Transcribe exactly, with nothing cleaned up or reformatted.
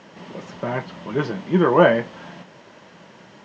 That's fact. Well, listen, either way,